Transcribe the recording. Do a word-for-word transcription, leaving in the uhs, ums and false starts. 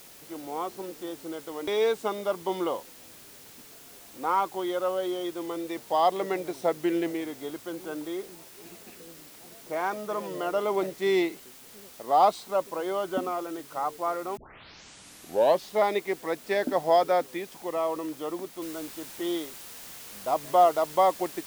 మోసం చేసినటువంటి సందర్భంలో నాకు ఇరవై ఐదు మంది పార్లమెంటు సభ్యుల్ని మీరు గెలిపించండి, కేంద్రం మెడలు ఉంచి రాష్ట్ర ప్రయోజనాలని కాపాడడం, రాష్ట్రానికి ప్రత్యేక హోదా తీసుకురావడం జరుగుతుందని చెప్పి డబ్బా డబ్బా కొట్టి